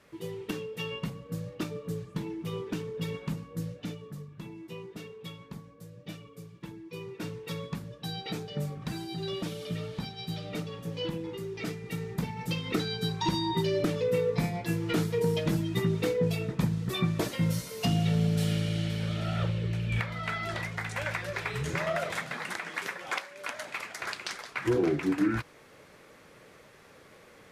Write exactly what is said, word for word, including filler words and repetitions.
Go, baby.